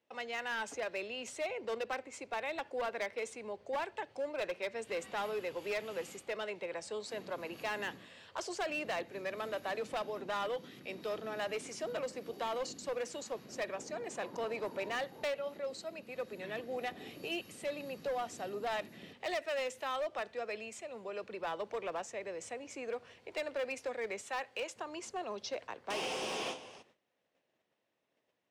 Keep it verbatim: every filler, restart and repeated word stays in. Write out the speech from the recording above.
Mañana hacia Belice, donde participará en la cuadragésimo cuarta Cumbre de Jefes de Estado y de Gobierno del Sistema de Integración Centroamericana. A su salida, el primer mandatario fue abordado en torno a la decisión de los diputados sobre sus observaciones al Código Penal, pero rehusó emitir opinión alguna y se limitó a saludar. El jefe de Estado partió a Belice en un vuelo privado por la base aérea de San Isidro y tiene previsto regresar esta misma noche al país.